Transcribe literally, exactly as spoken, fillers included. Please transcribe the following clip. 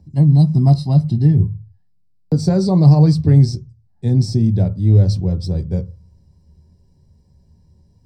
There's nothing much left to do. It says on the Holly Springs N C dot U S website that